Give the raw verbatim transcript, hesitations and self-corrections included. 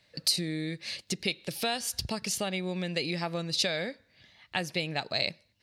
to depict the first Pakistani woman that you have on the show as being that way.